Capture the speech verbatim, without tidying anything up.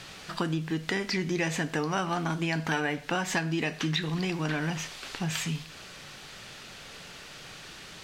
Mercredi peut-être, jeudi la Saint-Thomas, vendredi on ne travaille pas, samedi la petite journée, voilà, là c'est passé.